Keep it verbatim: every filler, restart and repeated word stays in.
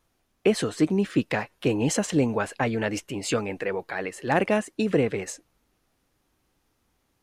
Eso significa que en esas lenguas hay una distinción entre vocales largas y breves.